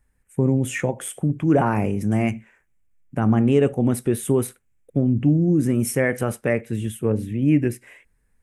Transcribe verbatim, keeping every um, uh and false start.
foram os choques culturais, né? Da maneira como as pessoas conduzem certos aspectos de suas vidas.